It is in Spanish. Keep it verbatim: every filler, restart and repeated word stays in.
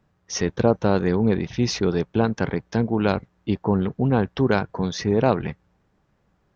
Se trata de un edificio de planta rectangular y con una altura considerable.